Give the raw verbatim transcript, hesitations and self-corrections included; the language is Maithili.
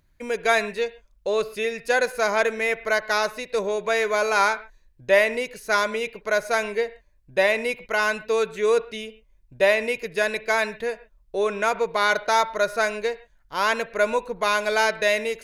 करीमगंज ओ सिलचर शहर में प्रकाशित होबय वाला दैनिक सामयिक प्रसंग, दैनिक प्रांतोज्योति, दैनिक जनकंठ ओ नवबार्ता प्रसंग आन प्रमुख बांग्ला दैनिक